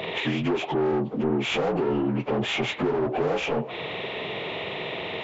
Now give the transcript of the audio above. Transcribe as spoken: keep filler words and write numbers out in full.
с детского сада или там с первого класса